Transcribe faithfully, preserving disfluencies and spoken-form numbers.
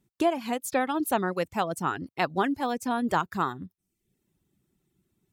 Get a head start on summer with Peloton at one peloton dot com.